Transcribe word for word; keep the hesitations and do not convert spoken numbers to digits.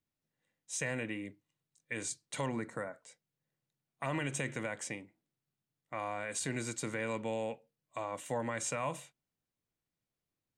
sanity is totally correct. I'm going to take the vaccine uh, as soon as it's available uh, for myself.